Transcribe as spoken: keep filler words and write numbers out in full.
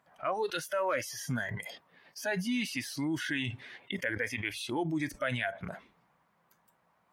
А вот оставайся с нами. Садись и слушай, и тогда тебе все будет понятно.